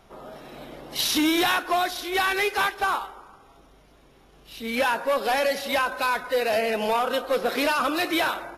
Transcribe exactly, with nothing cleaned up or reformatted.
शिया को शिया नहीं काटता, शिया को गैर शिया काटते रहे। मौर्य को जखीरा हमने दिया।